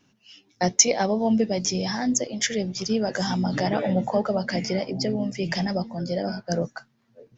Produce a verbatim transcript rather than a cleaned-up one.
Ati “Abo bombi bagiye hanze inshuro ebyiri bagahamagara umukobwa bakagira ibyo bumvikana bakongera bakagaruka